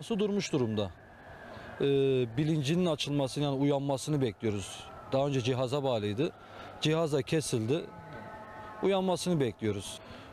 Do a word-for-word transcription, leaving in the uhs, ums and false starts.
Su durmuş durumda. Ee, bilincinin açılmasını, yani uyanmasını bekliyoruz. Daha önce cihaza bağlıydı. Cihaza kesildi. Uyanmasını bekliyoruz.